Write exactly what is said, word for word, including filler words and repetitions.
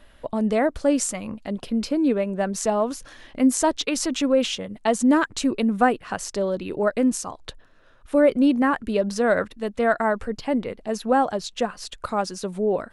on their placing and continuing themselves in such a situation as not to invite hostility or insult, for it need not be observed that there are pretended as well as just causes of war.